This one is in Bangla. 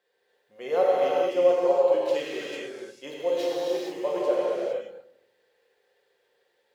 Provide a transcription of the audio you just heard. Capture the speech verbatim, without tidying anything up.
মেয়াদ পেরিয়ে যাওয়ার রক্তই খেয়ে ফেলেছে, এরপরে সত্যি কিভাবে জানি না।